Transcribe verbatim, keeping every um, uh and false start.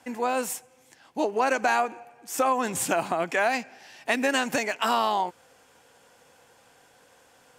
was, well, what about so-and-so, okay? And then I'm thinking, oh,